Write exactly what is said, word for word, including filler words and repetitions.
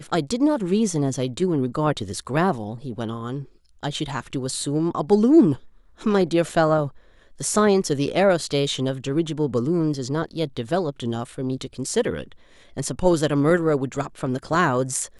"If I did not reason as I do in regard to this gravel," he went on, "I should have to assume a balloon. My dear fellow, the science of the aerostation of dirigible balloons is not yet developed enough for me to consider it, and suppose that a murderer would drop from the clouds.